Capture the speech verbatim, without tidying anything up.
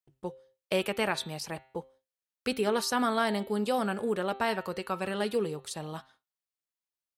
eikä teräsmiesreppu. Piti olla samanlainen kuin Joonan uudella päiväkotikaverilla Juliuksella.